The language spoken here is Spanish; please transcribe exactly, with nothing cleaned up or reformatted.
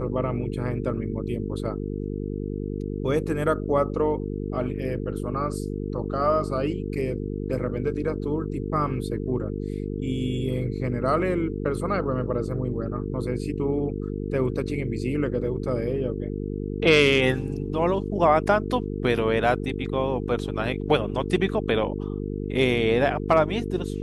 salvar a mucha gente al mismo tiempo. O sea, puedes tener a cuatro eh, personas tocadas ahí que de repente tiras tu ulti, pam, se cura. Y en general el personaje pues me parece muy bueno. No sé si tú te gusta Chica Invisible, ¿qué te gusta de ella o qué? Eh, no lo jugaba tanto, pero era típico personaje, bueno, no típico, pero eh, era, para mí es de los